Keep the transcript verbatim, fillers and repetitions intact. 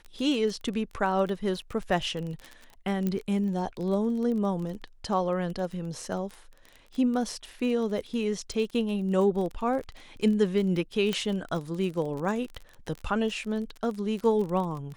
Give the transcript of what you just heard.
He is to be proud of his profession, and in that lonely moment, tolerant of himself, he must feel that he is taking a noble part in the vindication of legal right, the punishment of legal wrong.